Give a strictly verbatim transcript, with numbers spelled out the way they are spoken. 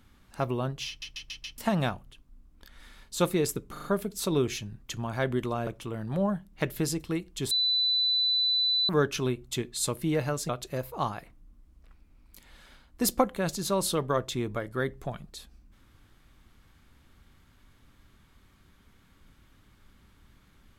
have lunch, hang out. Sophia is the perfect solution to my hybrid life. To learn more, head physically to virtually to sophia helsinki dot f i. This podcast is also brought to you by GreatPoint.